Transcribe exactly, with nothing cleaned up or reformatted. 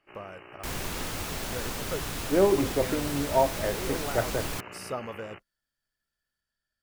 but uh, Will is dropping me off at six percent. Some of it.